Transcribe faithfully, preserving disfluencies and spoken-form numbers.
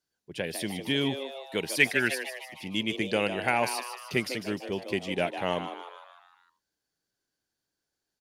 which I assume you do. Go to Sinkers. If you need anything done on your house, Kingston Group, build K G dot com.